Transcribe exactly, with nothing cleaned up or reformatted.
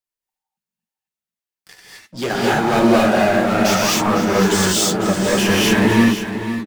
Yeah, I love that.